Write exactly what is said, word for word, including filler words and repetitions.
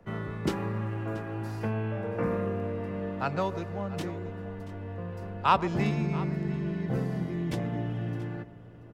I know that one day I'll be leaving.